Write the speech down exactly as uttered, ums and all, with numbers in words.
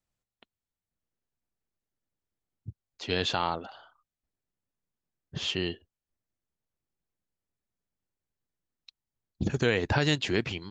绝杀了。是，对，他先绝平嘛。